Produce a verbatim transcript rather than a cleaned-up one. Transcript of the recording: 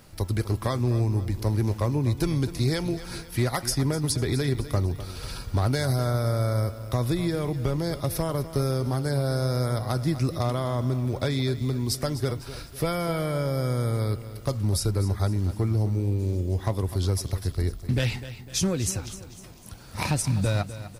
تطبيق القانون وبتنظيم القانون يتم اتهامه في عكس ما نسب إليه بالقانون. معناها قضية ربما أثارت معناها عديد الآراء من مؤيد من مستنكر، فقدموا السادة المحامين كلهم وحضروا في الجلسة التحقيقية. باهي، شنو اللي صار؟ حسب